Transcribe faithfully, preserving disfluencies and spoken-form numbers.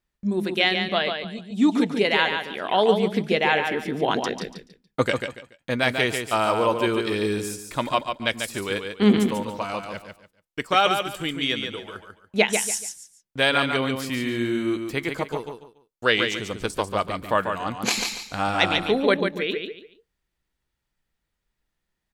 move again, but y- you could get out of here. All of you could get out of here if you wanted. Okay. okay. In that case, uh, what I'll do is come up next to it, mm-hmm. still in the cloud. The cloud is between me and the door. Yes. yes. Then I'm going to take a couple rage, because I'm pissed off about being farted on. Uh, I mean, who wouldn't be?